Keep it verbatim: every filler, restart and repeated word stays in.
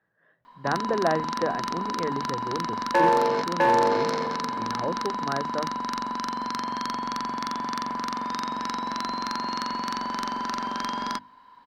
Dann beleidigte ein unehelicher Sohn des Expeditionsleiters den Haushofmeister